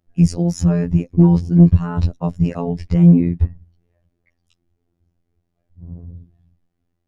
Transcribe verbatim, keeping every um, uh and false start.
is also the northern part of the old Danube.